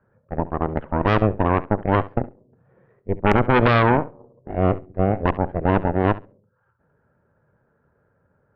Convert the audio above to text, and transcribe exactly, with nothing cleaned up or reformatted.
pero para mejorar el trabajo que hace, y por otro lado, eh, de la posibilidad de ver